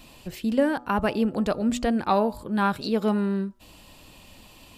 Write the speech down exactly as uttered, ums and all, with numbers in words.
Für viele, aber eben unter Umständen auch nach ihrem